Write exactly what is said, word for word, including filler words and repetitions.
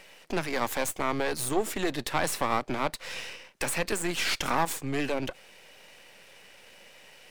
nach ihrer Festnahme so viele Details verraten hat, das hätte sich strafmildernd